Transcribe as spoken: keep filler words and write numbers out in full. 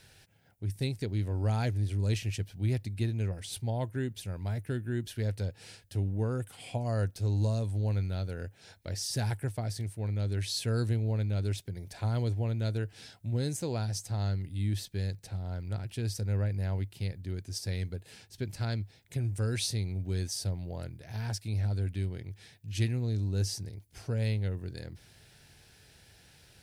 We think that we've arrived in these relationships. We have to get into our small groups and our micro groups. We have to, to work hard to love one another by sacrificing for one another, serving one another, spending time with one another. When's the last time you spent time, not just, I know right now we can't do it the same, but spent time conversing with someone, asking how they're doing, genuinely listening, praying over them?